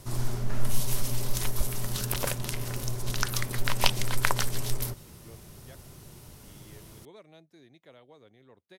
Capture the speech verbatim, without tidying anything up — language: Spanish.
El gobernante de Nicaragua, Daniel Ortega,